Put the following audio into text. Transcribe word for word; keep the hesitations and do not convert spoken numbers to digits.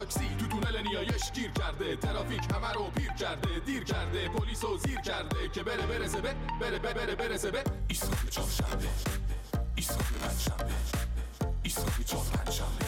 تاکسی تو تونل نیایش گیر کرده، ترافیک همه رو پیر کرده، دیر کرده پلیسو زیر کرده که بره برسه به بره بره برسه به ایستگاه چهارشنبه، ایستگاه پنجشنبه، ایستگاه چهارشنبه.